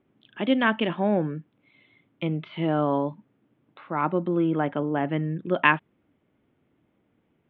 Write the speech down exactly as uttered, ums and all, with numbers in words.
I did not get home until probably like eleven after